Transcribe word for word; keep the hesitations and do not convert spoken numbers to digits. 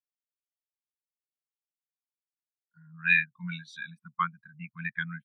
Non è come le, le stampanti tre D, quelle che hanno il